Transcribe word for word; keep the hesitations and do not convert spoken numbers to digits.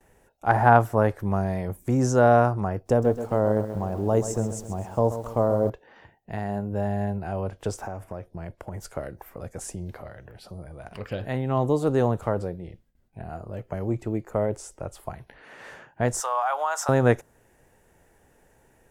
I have like my Visa, my debit card, my license, my health card, and then I would just have like my points card for like a scene card or something like that. Okay. And you know, those are the only cards I need. Yeah, like my week to week cards, that's fine. All right, so I want something like